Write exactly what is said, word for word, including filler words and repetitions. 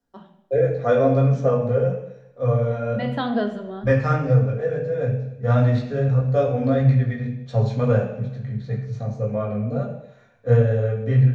Evet, hayvanların saldığı e, Metan gazı mı? metan gazı. Evet, evet. Yani işte hatta onunla ilgili bir çalışma da yapmıştık yüksek lisans zamanında. E, bir